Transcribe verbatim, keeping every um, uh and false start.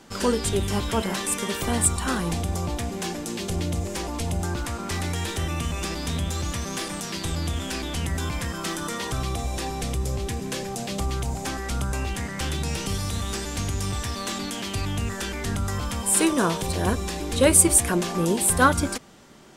quality of their products for the first time. Soon after, Joseph's company started to